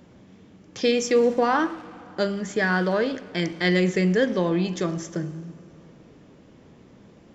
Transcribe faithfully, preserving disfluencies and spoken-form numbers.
Tay Seow Huah Eng Siak Loy and Alexander Laurie Johnston